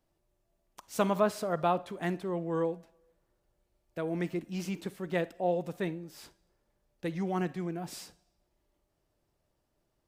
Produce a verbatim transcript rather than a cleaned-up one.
Some of us are about to enter a world that will make it easy to forget all the things that you want to do in us.